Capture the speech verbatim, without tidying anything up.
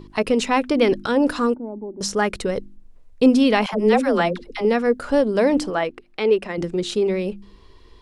I contracted an unconquerable dislike to it. Indeed, I had never liked and never could learn to like any kind of machinery.